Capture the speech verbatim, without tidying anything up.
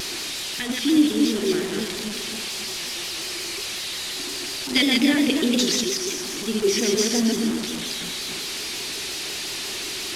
alcuni informati della grande ingiustizia di cui siamo stati